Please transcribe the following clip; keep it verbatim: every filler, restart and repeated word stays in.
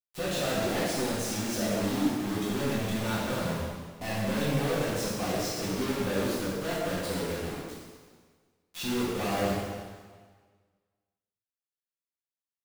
Such are the excellencies of the youth which women do not know, and many more than suffice to give those the preference over you. She replied,